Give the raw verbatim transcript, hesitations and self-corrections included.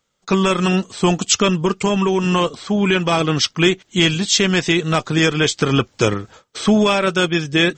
Akıllarının soňky çykan bir tomlugyny suw bilen baglanışykly elli şemesi nakli yerleştirilipdir. Suw arada bizde